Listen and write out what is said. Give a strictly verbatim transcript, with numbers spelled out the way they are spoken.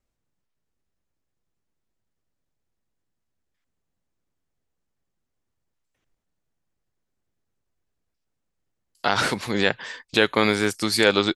Ah, pues ya, ya conoces tu ciudad lo su-